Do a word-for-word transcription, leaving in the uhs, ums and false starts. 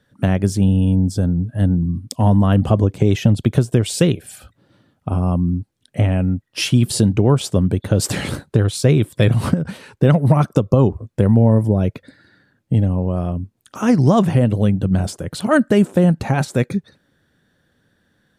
magazines and, and online publications because they're safe. Um, and chiefs endorse them because they're, they're safe. They don't, they don't rock the boat. They're more of like, you know, um, I love handling domestics. Aren't they fantastic?